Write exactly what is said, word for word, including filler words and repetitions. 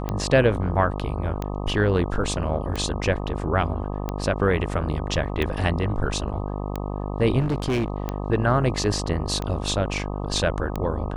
instead of marking a purely personal or subjective realm separated from the objective and impersonal. They indicate the non-existence of such a separate world.